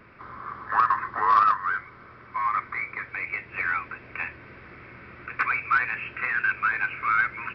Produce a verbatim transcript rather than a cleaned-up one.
On a peak, it may hit zero, but uh, between minus ten and minus five, most